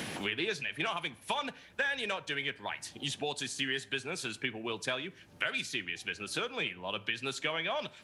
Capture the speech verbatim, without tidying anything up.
really, isn't it? If you're not having fun, then you're not doing it right. Esports is serious business, as people will tell you. Very serious business, certainly. A lot of business going on.